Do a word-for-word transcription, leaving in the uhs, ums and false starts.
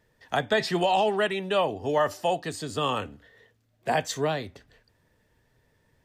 I bet you already know who our focus is on. That's right.